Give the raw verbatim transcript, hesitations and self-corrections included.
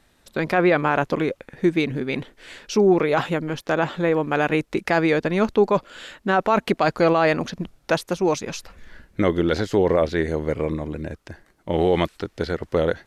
Kävijämäärät oli hyvin, hyvin suuria ja myös täällä Leivonmäellä riitti kävijöitä. Niin johtuuko nämä parkkipaikkojen laajennukset nyt tästä suosiosta? No kyllä se suoraan siihen on verrannollinen, että on huomattu, että se rupeaa